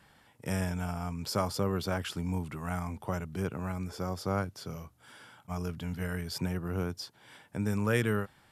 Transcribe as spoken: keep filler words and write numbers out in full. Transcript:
And um, South Suburbs actually moved around quite a bit around the South Side, so I lived in various neighborhoods. And then later,